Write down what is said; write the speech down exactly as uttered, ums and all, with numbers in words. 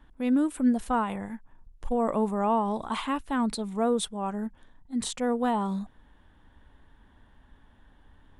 Remove from the fire. Pour over all a half ounce of rose water and stir well.